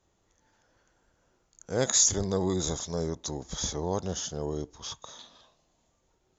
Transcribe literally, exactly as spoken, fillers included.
экстренный вызов на ютуб сегодняшний выпуск